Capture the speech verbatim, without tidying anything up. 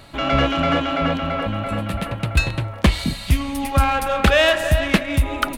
You are the best thing